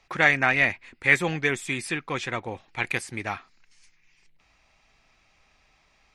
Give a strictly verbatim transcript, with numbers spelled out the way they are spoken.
우크라이나에 배송될 수 있을 것이라고 밝혔습니다.